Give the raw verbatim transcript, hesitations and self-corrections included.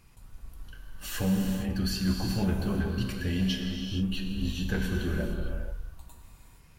Fong est aussi le cofondateur de Bigtage Inc Digital Photo Lab.